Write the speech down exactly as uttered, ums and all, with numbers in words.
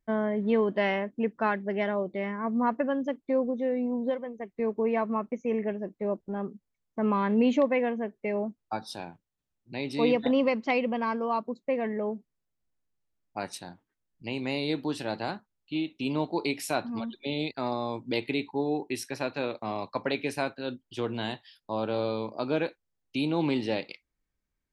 अ, ये होता है, फ्लिपकार्ट वगैरह होते हैं, आप वहां पे बन सकते हो, कुछ यूजर बन सकते हो कोई, आप वहां पे सेल कर सकते हो अपना सामान, मीशो पे कर सकते हो। अच्छा। नहीं जी कोई मैं। अपनी वेबसाइट बना लो, आप उस पे कर लो। अच्छा। नहीं मैं ये पूछ रहा था कि तीनों को एक साथ हाँ। मतलब में बेकरी को इसके साथ अ, कपड़े के साथ जोड़ना है। और अ, अगर तीनों मिल जाए